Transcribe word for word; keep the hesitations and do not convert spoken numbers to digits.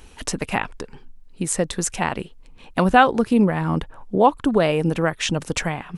to the captain," he said to his caddy, and without looking round, walked away in the direction of the tram.